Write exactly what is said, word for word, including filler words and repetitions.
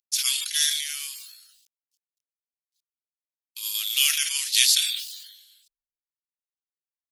How can you uh, learn about Jason?